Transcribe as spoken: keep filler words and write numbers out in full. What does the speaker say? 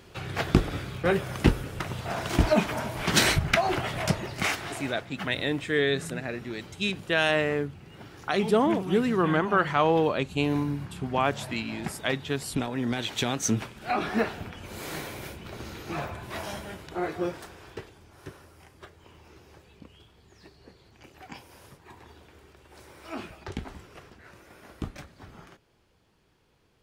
Ready? See, that piqued my interest, and I had to do a deep dive. I don't really remember how I came to watch these. I just... Not when you're Magic Johnson. Oh. All right, Cliff.